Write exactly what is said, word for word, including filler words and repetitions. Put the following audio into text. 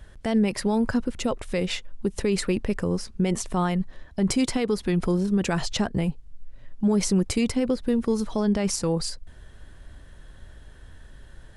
Then mix one cup of chopped fish with three sweet pickles, minced fine, and two tablespoonfuls of Madras chutney. Moisten with two tablespoonfuls of hollandaise sauce.